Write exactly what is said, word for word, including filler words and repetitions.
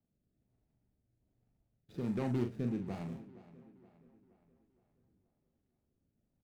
saying, don't be offended by me.